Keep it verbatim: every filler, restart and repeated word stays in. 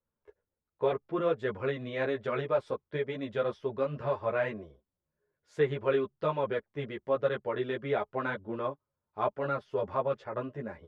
କର୍ପୂର ଯେଭଳି ନିଆଁରେ ଜଳିବା ସତ୍ତ୍ୱେ ବି ନିଜର ସୁଗନ୍ଧ ହରାଏନି, ସେହିଭଳି ଉତ୍ତମ ବ୍ୟକ୍ତି ବିପଦରେ ପଡ଼ିଲେ ବି ଆପଣା ଗୁଣ, ଆପଣା ସ୍ୱଭାବ ଛାଡ଼ନ୍ତି ନାହିଁ।